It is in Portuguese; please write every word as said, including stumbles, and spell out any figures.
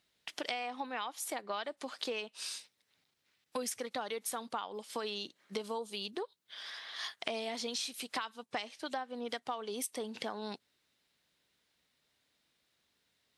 é, home office agora, porque o escritório de São Paulo foi devolvido. É, a gente ficava perto da Avenida Paulista, então